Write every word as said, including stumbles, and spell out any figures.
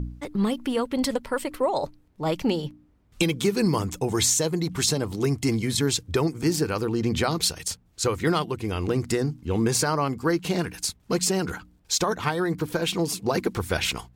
that might be open to the perfect role, like me. In a given month, over seventy percent of LinkedIn users don't visit other leading job sites. So if you're not looking on LinkedIn, you'll miss out on great candidates like Sandra. Start hiring professionals like a professional.